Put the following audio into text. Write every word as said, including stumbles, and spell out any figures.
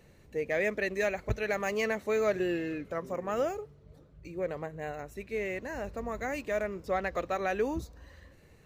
de que habían prendido a las cuatro de la mañana fuego el transformador y bueno, más nada. Así que nada, estamos acá y que ahora se van a cortar la luz.